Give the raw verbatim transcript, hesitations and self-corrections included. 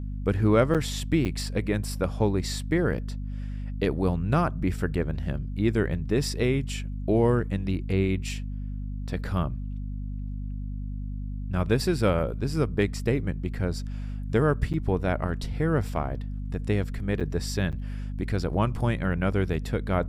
But whoever speaks against the Holy Spirit, it will not be forgiven him, either in this age or in the age to come. Now, this is a this is a big statement, because there are people that are terrified that they have committed this sin, because at one point or another they took God